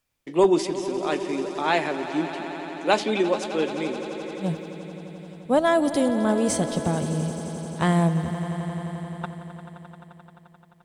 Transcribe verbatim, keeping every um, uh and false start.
a global citizen, I feel I have a duty. So that's really what spurred me. Yeah. When I was doing my research about you, um,